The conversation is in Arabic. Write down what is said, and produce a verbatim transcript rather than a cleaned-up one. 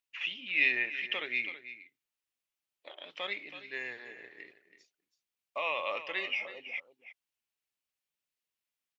في في طريقين. آآ طريق ال آه، طريق الح الح